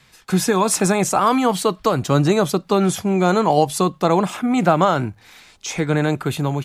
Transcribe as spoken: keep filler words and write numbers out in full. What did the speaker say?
글쎄요, 세상에 싸움이 없었던, 전쟁이 없었던 순간은 없었다라고는 합니다만 최근에는 그것이 너무